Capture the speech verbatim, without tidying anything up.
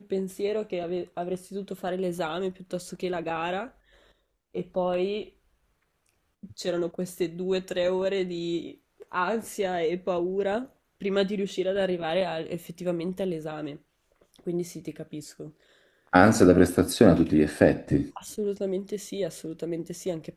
pensiero che ave- avresti dovuto fare l'esame piuttosto che la gara e poi c'erano queste due o tre ore di ansia e paura prima di riuscire ad arrivare a- effettivamente all'esame. Quindi sì, ti capisco. Ansia da prestazione a tutti gli effetti. Assolutamente sì, assolutamente sì, anche